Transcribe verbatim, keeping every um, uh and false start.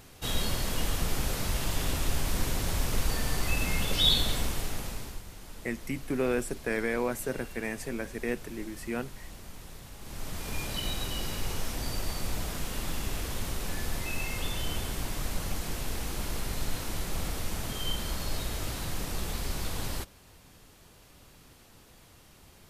El título de este T V O hace referencia a la serie de televisión